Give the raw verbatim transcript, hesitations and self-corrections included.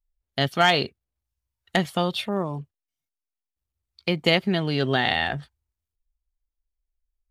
That's right. That's so true. It definitely a laugh.